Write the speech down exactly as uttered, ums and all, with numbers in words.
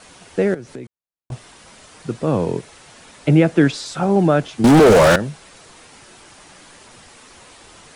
there as they go off the boat. And yet there's so much more